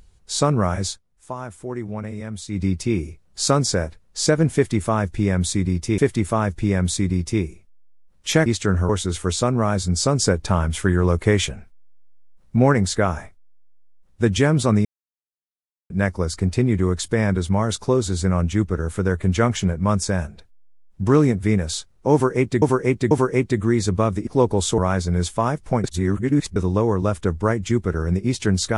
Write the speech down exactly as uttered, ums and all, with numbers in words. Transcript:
Sunrise, five forty-one a m C D T, sunset, seven fifty-five p m C D T, fifty-five p m C D T. Check Eastern sources for sunrise and sunset times for your location. Morning sky. The gems on the necklace continue to expand as Mars closes in on Jupiter for their conjunction at month's end. Brilliant Venus, over eight, de- over, eight de- over eight degrees above the local horizon, is five point zero to the lower left of bright Jupiter in the eastern sky.